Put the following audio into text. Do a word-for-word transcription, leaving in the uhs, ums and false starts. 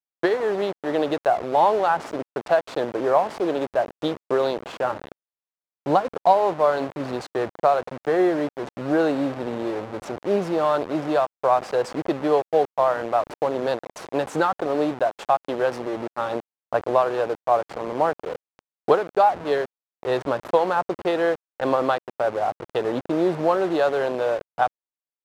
very reap, you're going to get that long-lasting protection, but you're also going to get that deep, brilliant shine. Like all of our enthusiast grade products, Barrier Reap is really easy to use. It's an easy on, easy off process. You could do a whole car in about twenty minutes, and it's not going to leave that chalky residue behind like a lot of the other products on the market. What I've got here is my foam applicator and my microfiber applicator. You can use one or the other in the